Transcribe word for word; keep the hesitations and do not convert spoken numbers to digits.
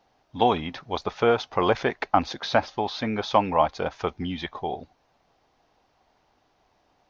Lloyd was the first prolific and successful singer-songwriter for music hall.